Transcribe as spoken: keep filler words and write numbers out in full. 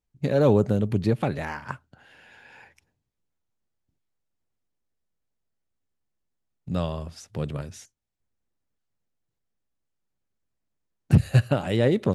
Era outra, não podia falhar. Nossa, bom demais. Aí, aí, pronto.